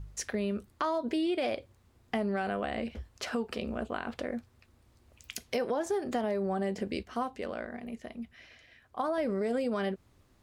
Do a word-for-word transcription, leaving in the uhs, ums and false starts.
scream, "I'll beat it," and run away, choking with laughter. It wasn't that I wanted to be popular or anything. All I really wanted